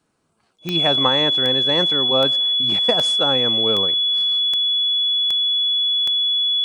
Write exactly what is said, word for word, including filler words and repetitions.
He has my answer, and his answer was, yes, I am willing.